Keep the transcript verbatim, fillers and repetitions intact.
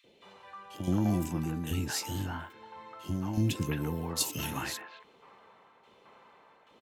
Home from the nice sun, home to the world's finest.